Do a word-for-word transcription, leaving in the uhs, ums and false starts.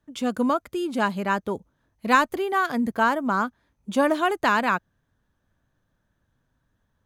ઝગમગતી જાહેરાતો, રાત્રિના અંધકારમાં ઝળહળતા રાખ.